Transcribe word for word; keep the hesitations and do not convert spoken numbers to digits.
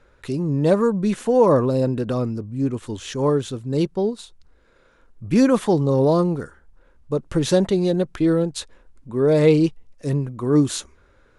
King never before landed on the beautiful shores of Naples. Beautiful no longer, but presenting an appearance gray and gruesome.